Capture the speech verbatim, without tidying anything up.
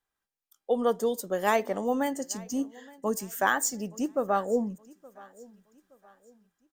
om dat doel te bereiken. En op het moment dat je die motivatie, die diepe waarom